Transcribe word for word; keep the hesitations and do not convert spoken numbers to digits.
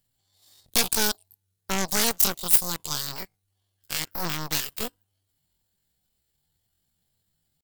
perché un viaggio che sia piano ha una andata